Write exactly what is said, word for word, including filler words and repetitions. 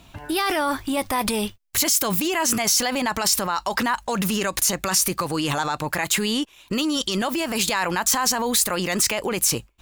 Jaro je tady. Přesto výrazné slevy na plastová okna od výrobce Plastikovo Jihlava pokračují, nyní i nově ve Žďáru nad Sázavou Strojírenské ulici.